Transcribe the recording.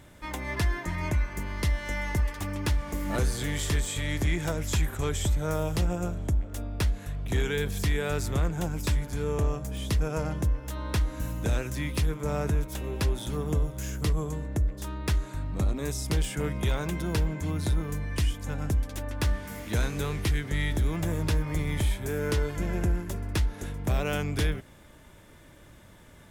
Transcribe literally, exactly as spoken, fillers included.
از ریشه چیدی هرچی کاشتم، گرفتی از من هرچی داشتم. دردی که بعد تو بزرگ شد، من اسمشو گندم گذاشتم. گندم که بیدونه نمیشه پرنده